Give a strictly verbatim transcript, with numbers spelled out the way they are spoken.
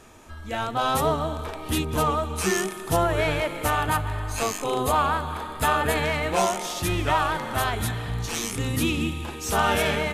山を一つ越えたらそこは誰も知らない地図にさえ